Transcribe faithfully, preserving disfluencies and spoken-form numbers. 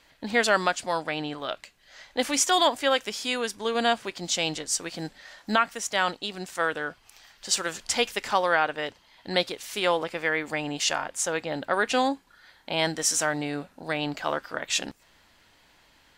And here's our much more rainy look. And if we still don't feel like the hue is blue enough, we can change it. So we can knock this down even further to sort of take the color out of it and make it feel like a very rainy shot. So again, original, and this is our new rain color correction.